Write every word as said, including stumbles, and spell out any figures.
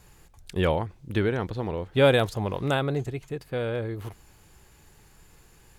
Ja, du är redan på sommarlov. Jag är redan på sommarlov. Nej, men inte riktigt. För jag är ju